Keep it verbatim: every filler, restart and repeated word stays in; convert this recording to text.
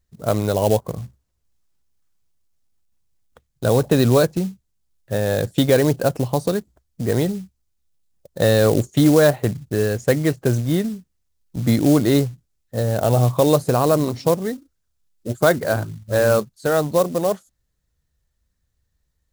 بقى من العباقرة. لو انت دلوقتي آه، في جريمة قتل حصلت، جميل، آه، وفي واحد آه، سجل تسجيل بيقول ايه، آه، انا هخلص العالم من شري، وفجأة آه، سمعت ضرب نار